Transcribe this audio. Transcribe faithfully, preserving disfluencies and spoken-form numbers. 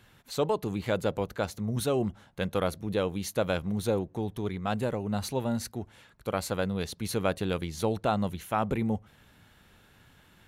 V sobotu vychádza podcast Múzeum. Tentoraz bude o výstave v Múzeu kultúry Maďarov na Slovensku, ktorá sa venuje spisovateľovi Zoltánovi Fábrimu.